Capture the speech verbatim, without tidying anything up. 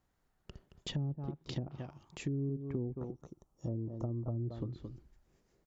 Cha Tik Kya, Chew Joo Chiat and Tan Ban Soon